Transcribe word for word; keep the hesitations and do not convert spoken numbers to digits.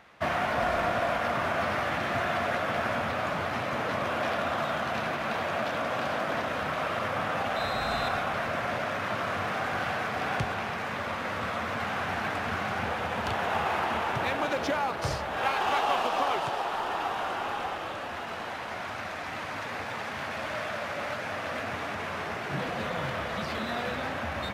Chance. That's back off the post.